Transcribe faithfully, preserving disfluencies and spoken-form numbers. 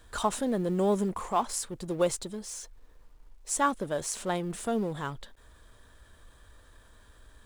Coffin and the Northern Cross were to the west of us. South of us flamed Fomalhaut.